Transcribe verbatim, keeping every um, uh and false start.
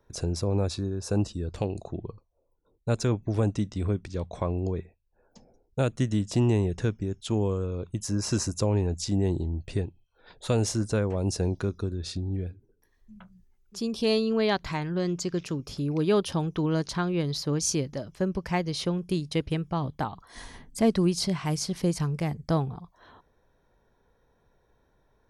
承受那些身体的痛苦了。那这个部分弟弟会比较宽慰。那弟弟今年也特别做了一支四十周年的纪念影片，算是在完成哥哥的心愿。今天因为要谈论这个主题，我又重读了昌远所写的《分不开的兄弟》这篇报道，再读一次还是非常感动哦。